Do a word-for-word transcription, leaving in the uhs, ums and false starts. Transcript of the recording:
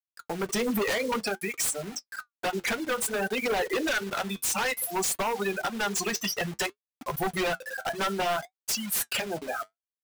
und mit denen wir eng unterwegs sind, dann können wir uns in der Regel erinnern an die Zeit, wo es war, wo wir den anderen so richtig entdecken und wo wir einander tief kennenlernen.